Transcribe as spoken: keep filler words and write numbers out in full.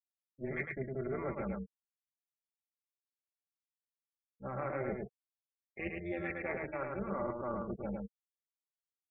Yemek sektörü bakalım. Aha evet. Etli yemekler falan değil mi? Allah'ım bu kadar.